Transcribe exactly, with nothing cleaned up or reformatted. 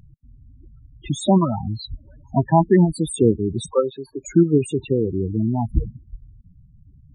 To summarize, a comprehensive survey discloses the true versatility of their method.